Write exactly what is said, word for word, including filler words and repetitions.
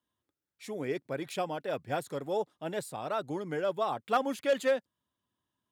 શું એક પરીક્ષા માટે અભ્યાસ કરવો અને સારા ગુણ મેળવવા આટલા મુશ્કેલ છે?